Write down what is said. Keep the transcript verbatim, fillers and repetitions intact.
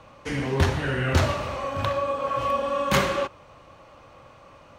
A little carry out.